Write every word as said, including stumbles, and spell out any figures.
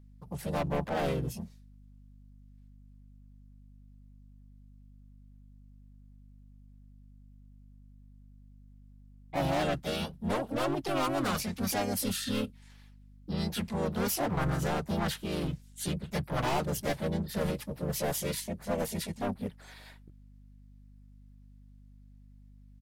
um final bom pra eles. É, ela tem, não, não é muito longa não, você consegue assistir em tipo duas semanas. Ela tem acho que cinco temporadas, dependendo do seu ritmo que você assiste, você consegue assistir tranquilo.